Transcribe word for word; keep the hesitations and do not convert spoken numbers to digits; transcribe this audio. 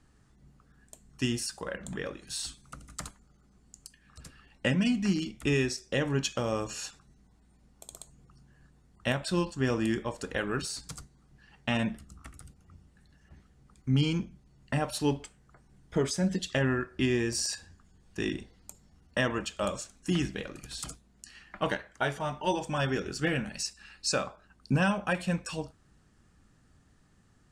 t squared values. M A D is average of absolute value of the errors and mean absolute percentage error is the average of these values. Okay, I found all of my values. Very nice. So now I can talk